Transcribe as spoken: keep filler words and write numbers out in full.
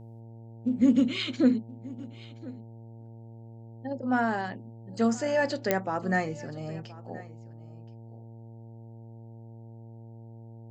なんかまあ、女性はちょっとやっぱ危ないですよね、結構。